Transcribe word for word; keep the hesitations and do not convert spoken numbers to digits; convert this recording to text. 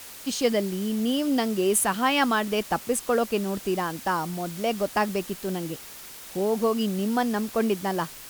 ಈ ವಿಷ್ಯದಲ್ಲಿ ನೀವ್ ನಂಗೆ ಸಹಾಯ ಮಾಡ್ದೇ ತಪ್ಪಿಸ್ಕೊಳೋಕೆ ನೋಡ್ತೀರಾ ಅಂತ ಮೊದ್ಲೇ ಗೊತ್ತಾಗ್ಬೇಕಿತ್ತು ನಂಗೆ. ಹೋಗ್ಹೋಗಿ ನಿಮ್ಮನ್ ನಂಬ್ಕೊಂಡಿದ್ನಲ.